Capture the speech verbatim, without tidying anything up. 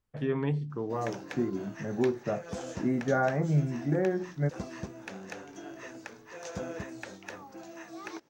Aquí en México, wow. Sí, me gusta. Y ya en inglés me